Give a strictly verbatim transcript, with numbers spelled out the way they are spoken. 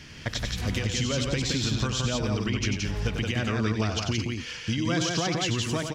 against U S bases and personnel in the region that began early last week. The U S strikes reflect